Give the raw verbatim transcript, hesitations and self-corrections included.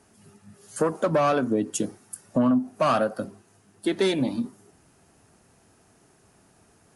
football ਵਿੱਚ ਹੁਣ ਭਾਰਤ ਕਿਤੇ ਨਹੀਂ